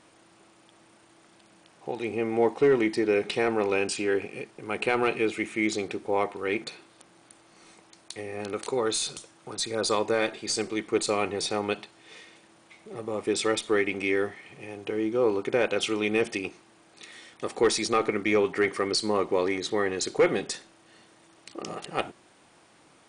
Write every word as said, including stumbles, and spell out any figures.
Holding him more clearly to the camera lens here, my camera is refusing to cooperate. And of course, once he has all that, he simply puts on his helmet above his respirating gear, and there you go. Look at that, that's really nifty. Of course, he's not going to be able to drink from his mug while he's wearing his equipment. Uh, not